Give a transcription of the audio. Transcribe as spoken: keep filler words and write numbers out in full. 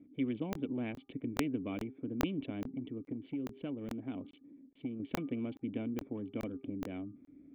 He resolved at last to convey the body for the meantime into a concealed cellar in the house, seeing something must be done before his daughter came down.